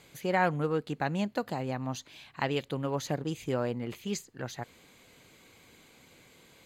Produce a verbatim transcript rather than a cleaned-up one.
Era un nuevo equipamiento que habíamos abierto un nuevo servicio en el C I S, los